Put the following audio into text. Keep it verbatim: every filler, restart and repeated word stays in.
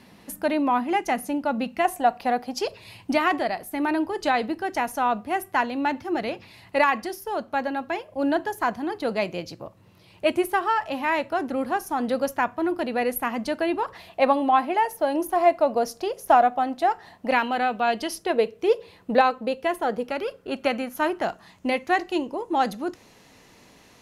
खासकर महिला चाषी विकास लक्ष्य रखी जहाद्वारा से जैविक चाष अभ्यास तालीम माध्यम राजस्व उत्पादन पर उन्नत साधन जोगाई दिज्व। एथिसह यह एक दृढ़ संजोग स्थापन करिबारे साहाय्य करिबो एवं महिला स्वयं सहायक गोष्ठी सरपंच ग्रामर वयोज्येष्ठ व्यक्ति ब्लॉक विकास अधिकारी इत्यादि सहित नेटवर्किंग को मजबूत